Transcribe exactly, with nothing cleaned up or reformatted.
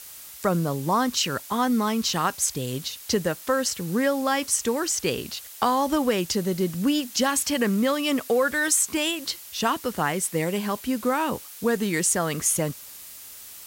From the launch your online shop stage to the first real-life store stage, all the way to the did we just hit a million orders stage, Shopify's there to help you grow. Whether you're selling cent-